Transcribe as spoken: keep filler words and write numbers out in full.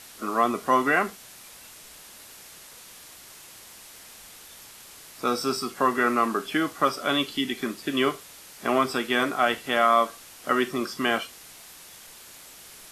and run the program. Since this is program number two, press any key to continue, and once again I have everything smashed